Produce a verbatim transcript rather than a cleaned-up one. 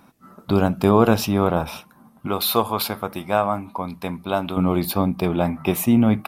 Durante horas y horas, los ojos se fatigaban contemplando un horizonte blanquecino y